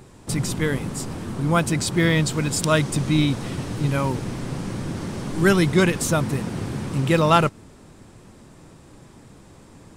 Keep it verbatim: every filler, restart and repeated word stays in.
experience. We want to experience what it's like to be, you know, really good at something and get a lot of